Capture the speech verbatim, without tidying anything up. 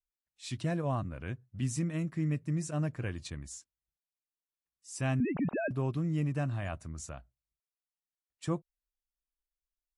Şikel o anları, bizim en kıymetlimiz ana kraliçemiz. Sen ne güzel doğdun yeniden hayatımıza. Çok